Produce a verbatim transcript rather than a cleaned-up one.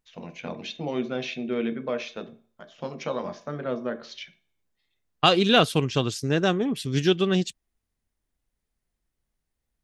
sonuç almıştım. O yüzden şimdi öyle bir başladım. Hani sonuç alamazsam biraz daha kısacağım. Ha illa sonuç alırsın. Neden biliyor musun? Vücuduna hiç